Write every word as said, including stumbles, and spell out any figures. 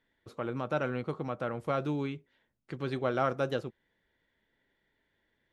los cuales mataron. Lo único que mataron fue a Dewey, que pues igual la verdad ya